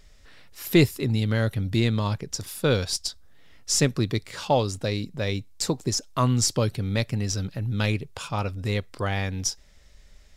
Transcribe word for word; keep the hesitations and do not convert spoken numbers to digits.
fifth in the American beer market to first, simply because they they took this unspoken mechanism and made it part of their brand.